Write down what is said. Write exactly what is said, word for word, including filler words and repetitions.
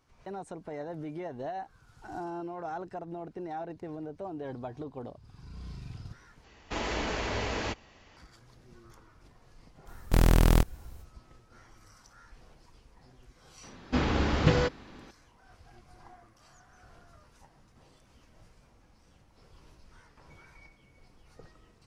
ಏನೋ ಸ್ವಲ್ಪ ಎದೆ ಬಿಗಿಯದೆ ನೋಡು ಹಾಲು ಕರೆದು ನೋಡ್ತೀನಿ ಯಾವ ರೀತಿ ಬಂದತ್ತೋ ಒಂದೆರಡು ಬಾಟ್ಲು ಕೊಡು.